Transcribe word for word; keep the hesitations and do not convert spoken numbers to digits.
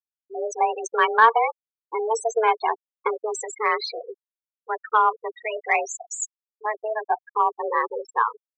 These ladies, my mother and Missus Medjup and Missus Hashim, were called the Three Graces. Lord Beaverbrook called them that himself.